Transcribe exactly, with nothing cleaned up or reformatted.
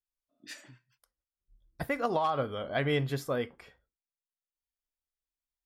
I think a lot of them. I mean, just like